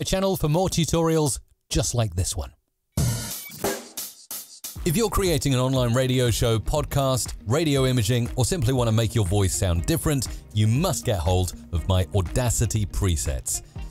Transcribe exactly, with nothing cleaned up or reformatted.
a channel for more tutorials just like this one. If you're creating an online radio show, podcast, radio imaging, or simply want to make your voice sound different, you must get hold of my Audacity presets.